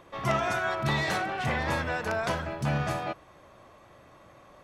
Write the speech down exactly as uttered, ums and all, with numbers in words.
Burned in Canada.